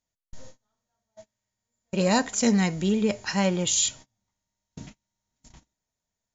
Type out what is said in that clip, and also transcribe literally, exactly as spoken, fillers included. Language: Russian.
реакция на билли айлиш